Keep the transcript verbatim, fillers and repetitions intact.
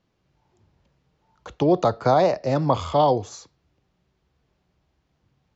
кто такая эмма хаус